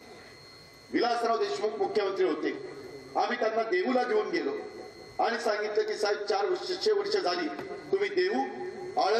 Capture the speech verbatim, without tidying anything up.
विलासराव देशमुख मुख्यमंत्री होते, आम्ही त्यांना देऊला घेऊन गेलो आणि सांगितलं की साहेब चार वर्ष वर्ष झाली तुम्ही देऊ